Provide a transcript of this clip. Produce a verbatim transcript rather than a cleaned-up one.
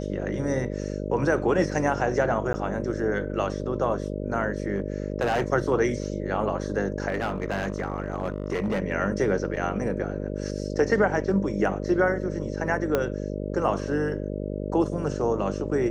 题啊，因为我们在国内参加孩子家长会，好像就是老师都到那儿去，大家一块坐在一起，然后老师在台上给大家讲，然后点点名，这个怎么样，那个表演的，在这边还真不一样。这边就是你参加这个跟老师沟通的时候，老师会